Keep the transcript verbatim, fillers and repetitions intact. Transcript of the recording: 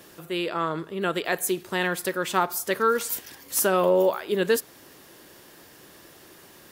the, um, you know, the Etsy Planner Sticker Shop stickers. So, you know, this